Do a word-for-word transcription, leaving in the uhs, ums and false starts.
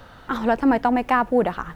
อ้าวแล้วทำไมต้องไม่กล้าพูดอะคะ